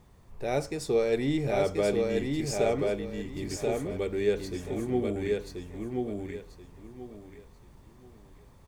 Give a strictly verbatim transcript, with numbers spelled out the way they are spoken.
taske so ari ha balidi sam balidi sam bado yatsa julmo bado yatsa julmo wuri